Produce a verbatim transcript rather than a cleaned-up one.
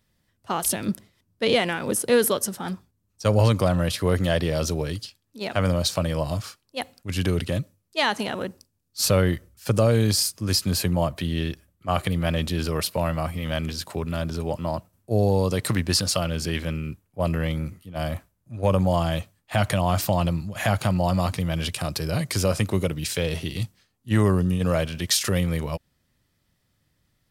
past them. But, yeah, no, it was it was lots of fun. So it wasn't glamorous. You're working eighty hours a week, yep. having the most funny life. Yep. Would you do it again? Yeah, I think I would. So for those listeners who might be marketing managers or aspiring marketing managers, coordinators or whatnot, or they could be business owners even wondering, you know, what am I, how can I find them, how come my marketing manager can't do that? Because I think we've got to be fair here. You were remunerated extremely well.